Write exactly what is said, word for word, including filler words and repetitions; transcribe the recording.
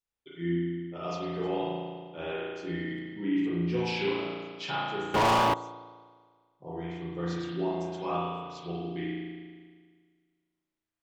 as we go on uh, to read from Joshua chapter five. I'll read from verses one to twelve, that's what will be.